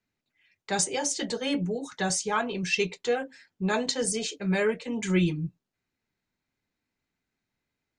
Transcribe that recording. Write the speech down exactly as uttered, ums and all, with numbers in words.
Das erste Drehbuch, das Jan ihm schickte, nannte sich "American Dream".